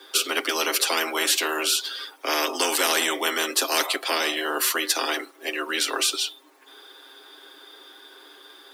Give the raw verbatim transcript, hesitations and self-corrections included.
manipulative time wasters, uh, low-value women to occupy your free time and your resources.